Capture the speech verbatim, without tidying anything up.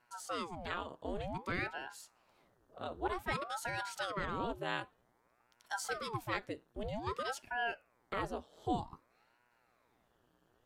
So now owning the Dodgers. Uh, what I find most interesting about all of that is simply the fact that when you look at his career as a whole,